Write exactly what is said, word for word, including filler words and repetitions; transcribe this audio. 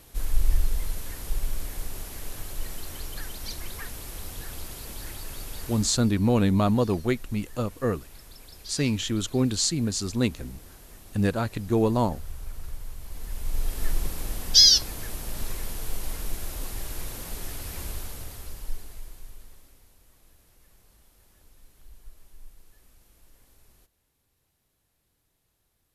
One Sunday morning, my mother waked me up early, saying she was going to see Missus Lincoln and that I could go along.